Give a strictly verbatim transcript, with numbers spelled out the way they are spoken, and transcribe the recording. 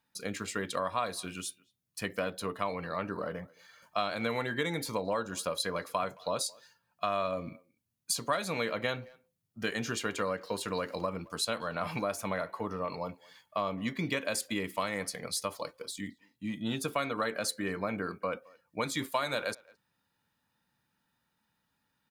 interest rates are high. So just take that into account when you're underwriting. Uh, and then when you're getting into the larger stuff, say like five plus, um, surprisingly, again, the interest rates are like closer to like eleven percent right now. Last time I got quoted on one, um, you can get S B A financing and stuff like this. You, you you need to find the right S B A lender, but once you find that S B A